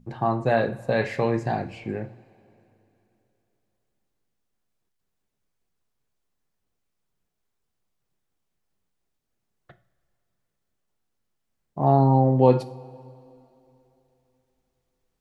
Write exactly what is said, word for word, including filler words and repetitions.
汤再再收一下汁。嗯，我